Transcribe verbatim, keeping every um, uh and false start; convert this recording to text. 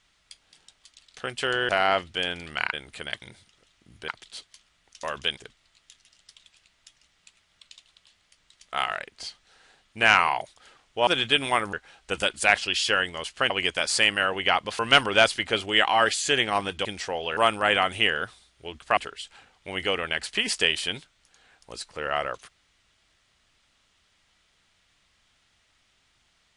Printers have been mapped and connected, mapped, or been. All right. Now, well, that it didn't want to that that's actually sharing those prints. We get that same error we got before. Remember, that's because we are sitting on the controller. Run right on here. We'll printers. When we go to our X P station, let's clear out our.